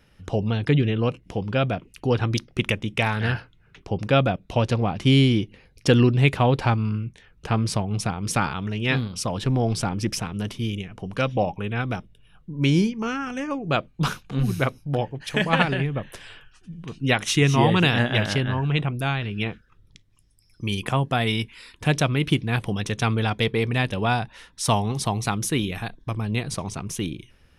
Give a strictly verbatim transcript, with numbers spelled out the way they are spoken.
ผมอ่ะก็อยู่ในรถผมก็แบบกลัวทำผิดผิดกติกานะผมก็แบบพอจังหวะที่จะลุ้นให้เขาทำทำสองสามสามอะไรเงี้ยสองชั่วโมงสามสิบสามนาทีเนี่ยผมก็บอกเลยนะแบบหมีมาแล้วแบบพูดแบบบอกกับชาวบ้านอะไรเงี้ยแบบอยากเชียร์น้องมันอ่ะอยากเชียร์น้องไม่ให้ทำได้อะไรเงี้ยหมีเข้าไปถ้าจำไม่ผิดนะผมอาจจะจำเวลาเป๊ะๆไม่ได้แต่ว่าสอง สอง สาม สี่อ่ะฮะประมาณเนี้ยสอง สาม สี่